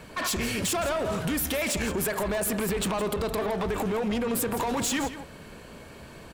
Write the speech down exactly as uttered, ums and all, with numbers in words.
Chorão, do skate. O Zé começa simplesmente varou toda a troca pra poder comer um Minion, não sei por qual motivo.